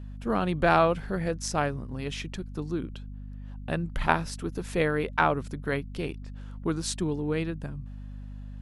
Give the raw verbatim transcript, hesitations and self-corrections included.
Dorani bowed her head silently as she took the lute, and passed with the fairy out of the great gate, where the stool awaited them.